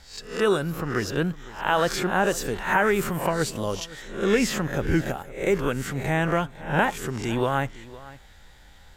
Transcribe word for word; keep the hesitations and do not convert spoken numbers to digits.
Dylan from Brisbane, Alex from Abbotsford, Harry from Forest Lodge, Elise from Kapuka, Edwin from Canberra, Matt from D Y,